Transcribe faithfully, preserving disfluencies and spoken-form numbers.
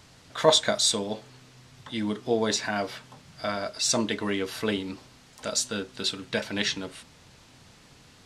crosscut saw, you would always have uh, some degree of fleam. That's the, the sort of definition of